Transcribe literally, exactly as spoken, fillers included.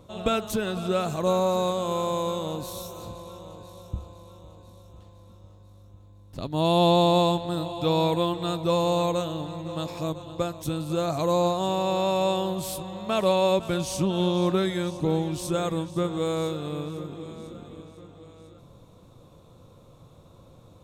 محبت زهراست. تمام دار و ندارم محبت زهراست. مرا به سوره کوثر ببر.